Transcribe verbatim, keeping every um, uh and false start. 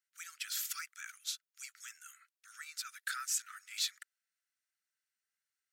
We don't just fight battles, we win them. Marines are the constant our nation...